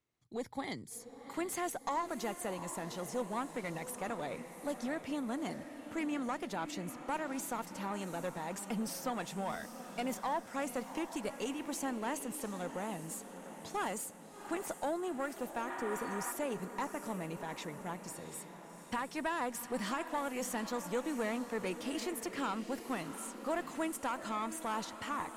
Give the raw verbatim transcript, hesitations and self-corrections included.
with Quince. Quince has all the jet-setting essentials you'll want for your next getaway, like European linen, premium luggage options, buttery soft Italian leather bags, and so much more. And is all priced at fifty to eighty percent less than similar brands. Plus, Quince only works with factories that use safe and ethical manufacturing practices. Pack your bags with high-quality essentials you'll be wearing for vacations to come with Quince. Go to quince.com slash pack